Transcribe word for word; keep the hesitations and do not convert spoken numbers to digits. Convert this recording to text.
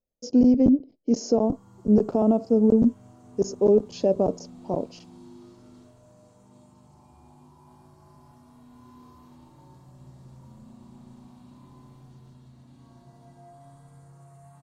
leaving, he saw, in the corner of the room, his old shepherd's pouch.